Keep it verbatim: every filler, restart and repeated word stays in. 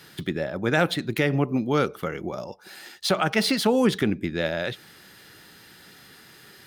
to be there. Without it, the game wouldn't work very well. So I guess it's always going to be there.